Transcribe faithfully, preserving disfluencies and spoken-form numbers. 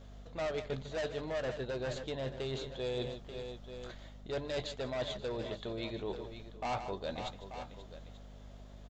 Навика izađe morate da ga skinete isto jer nećete moći da uđete u igru ako ga niste.